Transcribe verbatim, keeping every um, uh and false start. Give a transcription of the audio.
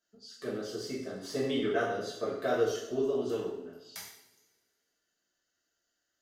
que necessiten ser millorades per cadascú dels alumnes.